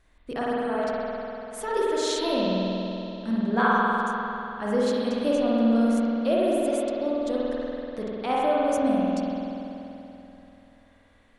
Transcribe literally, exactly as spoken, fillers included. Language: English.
The other cried, "Sally, for shame!" and laughed as if she had hit on the most irresistible joke that ever was made.